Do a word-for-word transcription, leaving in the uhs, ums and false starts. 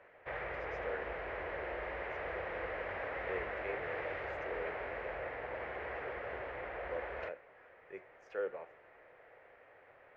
started. They came in and destroyed uh, love that. They started off